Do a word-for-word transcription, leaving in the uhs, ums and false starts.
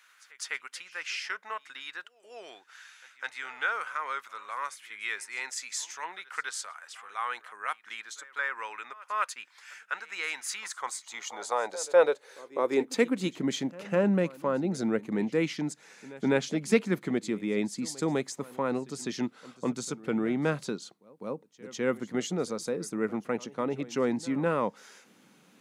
integrity, they should not lead at all. And you know how over the last few years the A N C strongly criticised for allowing corrupt leaders to play a role in the party. Under the A N C's constitution, as I understand it, while the Integrity Commission can make findings and recommendations, the National Executive Committee of the A N C still makes the final decision on disciplinary matters. Well, the chair of the commission, as I say, is the Reverend Frank Chikane. He joins you now.